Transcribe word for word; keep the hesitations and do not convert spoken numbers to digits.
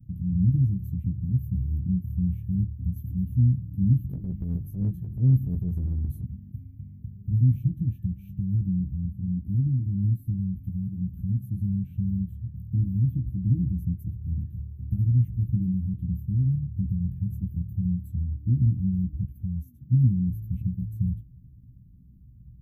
Die niedersächsische Bauverordnung vorschreibt, dass Flächen, die nicht bebaut sind, Grundfläche sein müssen. Warum Schotter statt Stauden auch im Oldenburger Münsterland gerade im Trend zu sein scheint und welche Probleme das mit sich bringt, darüber sprechen wir in der heutigen Folge und damit herzlich willkommen zum O M Online Podcast. Mein Name ist Taschen Gützert.